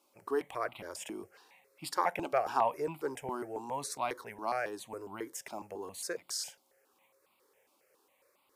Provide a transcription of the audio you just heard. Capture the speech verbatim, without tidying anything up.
great podcast too. He's talking about how inventory will most likely rise when rates come below six.